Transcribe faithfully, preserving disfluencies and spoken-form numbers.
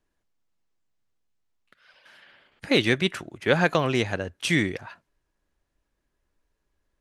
配角比主角还更厉害的剧啊！